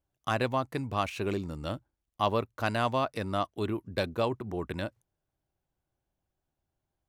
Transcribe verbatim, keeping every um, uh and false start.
അരവാക്കൻ ഭാഷകളിൽ നിന്ന്, അവർ കനാവ എന്ന ഒരു ഡഗ്ഔട്ട് ബോട്ടിന്